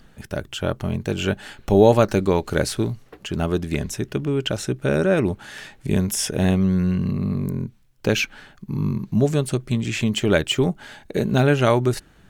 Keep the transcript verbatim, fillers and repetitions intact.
Tak, trzeba pamiętać, że połowa tego okresu, czy nawet więcej, to były czasy P R L u, więc em, też m, mówiąc o pięćdziesięcioleciu, należałoby w